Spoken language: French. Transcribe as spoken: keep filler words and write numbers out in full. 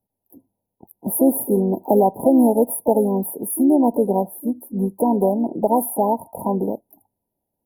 Ce film est la première expérience cinématographique du tandem Brassard-Tremblay.